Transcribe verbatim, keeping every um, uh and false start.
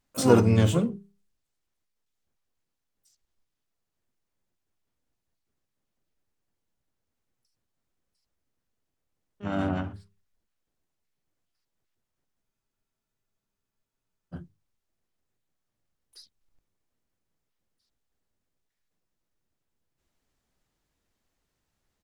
Nasılları dinliyorsun? Ha.